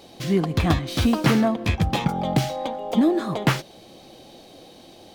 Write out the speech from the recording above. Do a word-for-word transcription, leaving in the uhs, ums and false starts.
Really kind of chic, you know? No, no.